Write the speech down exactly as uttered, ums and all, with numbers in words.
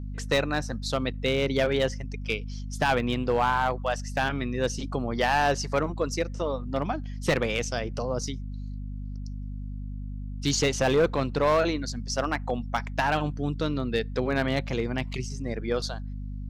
externa se empezó a meter, ya veías gente que estaba vendiendo aguas, que estaban vendiendo así como ya si fuera un concierto normal, cerveza y todo así. Sí, se salió de control y nos empezaron a compactar a un punto en donde tuve una amiga que le dio una crisis nerviosa.